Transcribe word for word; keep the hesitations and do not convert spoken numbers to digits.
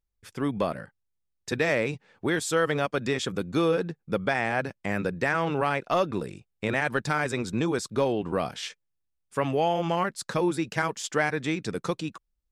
through butter. Today, we're serving up a dish of the good, the bad, and the downright ugly in advertising's newest gold rush. From Walmart's cozy couch strategy to the cookie